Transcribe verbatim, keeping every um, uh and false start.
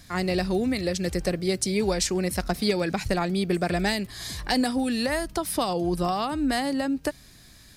عن له من لجنة التربية والشؤون الثقافية والبحث العلمي بالبرلمان أنه لا تفاوض ما لم ت...